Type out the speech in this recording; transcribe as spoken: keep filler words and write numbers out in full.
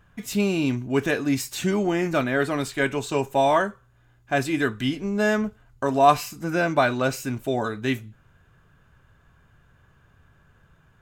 team with at least two wins on Arizona's schedule so far has either beaten them or lost to them by less than four. They've